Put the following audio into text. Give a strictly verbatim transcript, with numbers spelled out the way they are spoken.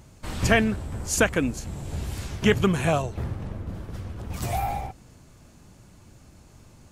Ten seconds. Give them hell.